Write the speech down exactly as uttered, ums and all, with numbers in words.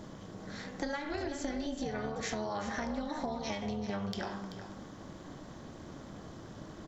The library recently did a roadshow on Han Yong Hong and Lim Leong Geok.